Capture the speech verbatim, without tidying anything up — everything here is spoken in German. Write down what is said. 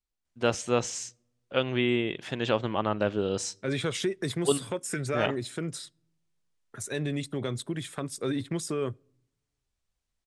dass das irgendwie, finde ich, auf einem anderen Level ist. Also ich verstehe, ich muss Und trotzdem sagen, ja, ich finde das Ende nicht nur ganz gut, ich fand's, also ich musste